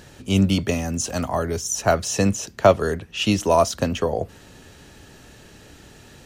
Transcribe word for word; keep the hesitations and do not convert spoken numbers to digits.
Indie bands and artists have since covered She's Lost Control.